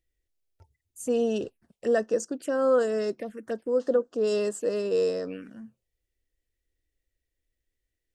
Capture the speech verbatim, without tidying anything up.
Sí, la que he escuchado de Café Tacuba creo que es em,